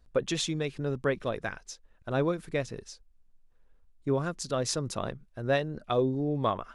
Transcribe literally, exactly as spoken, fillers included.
but just you make another break like that, and I won't forget it. You will have to die sometime, and then, oh mama.